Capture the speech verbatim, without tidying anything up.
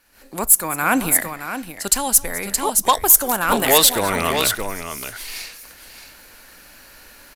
What's going on here? What's going on here? So tell us, Barry. So tell us, Barry. What was going on what there? What was going on? What was going on there?